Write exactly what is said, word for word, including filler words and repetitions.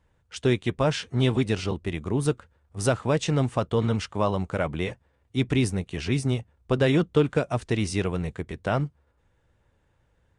что экипаж не выдержал перегрузок в захваченном фотонным шквалом корабле, и признаки жизни подает только авторизированный капитан,